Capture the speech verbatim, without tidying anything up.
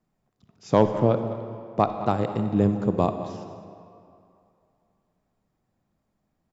sauerkraut, pad thai and lamb kebabs.